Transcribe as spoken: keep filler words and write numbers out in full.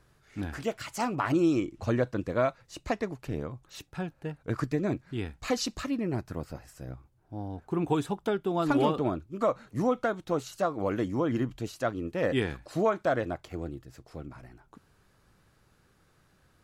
네. 그게 가장 많이 걸렸던 때가 십팔 대 국회예요. 십팔 대? 그때는 예. 팔십팔 일이나 들어서 했어요. 어, 그럼 거의 석 달 동안. 삼 개월 동안. 그러니까 유월 달부터 시작, 원래 유월 일 일부터 시작인데 예. 구월 달에나 개원이 돼서 구월 말에나.